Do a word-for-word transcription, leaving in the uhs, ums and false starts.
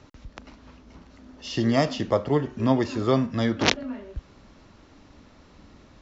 щенячий патруль новый сезон на ютуб